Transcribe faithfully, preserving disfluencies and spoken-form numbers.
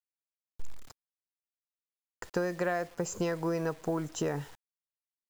кто играет по снегу и на пульте